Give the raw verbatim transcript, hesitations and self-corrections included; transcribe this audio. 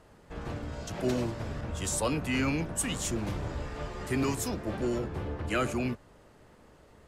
这部是山顶最强，天后子步步行向。